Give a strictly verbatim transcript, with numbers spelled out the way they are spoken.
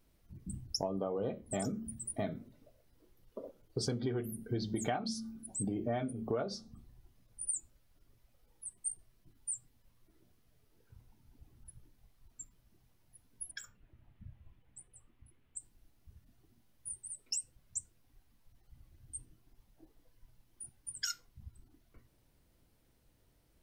all the way n n. So simply which becomes dn equals